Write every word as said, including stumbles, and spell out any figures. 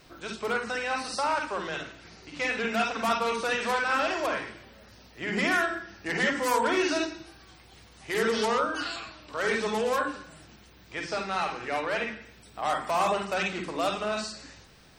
Just put everything else aside for a minute. You can't do nothing about those things right now anyway. You're here. You're here for a reason. Hear the word. Praise the Lord. Get something out of it. Y'all ready? All right, Father, thank you for loving us.